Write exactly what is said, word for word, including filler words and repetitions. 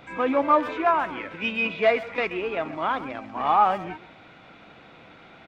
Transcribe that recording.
Твое молчание. Приезжай скорее, Маня, Маня.